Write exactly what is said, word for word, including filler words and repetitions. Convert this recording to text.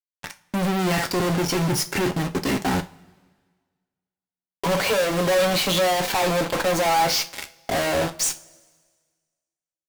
jak to robić jakby sprytnie tutaj, tak? Okej, okay, wydaje mi się, że fajnie pokazałaś e,